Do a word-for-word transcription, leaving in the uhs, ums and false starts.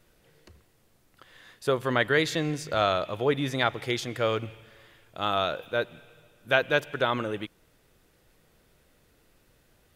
So for migrations, uh, avoid using application code. Uh, that, that, that's predominantly because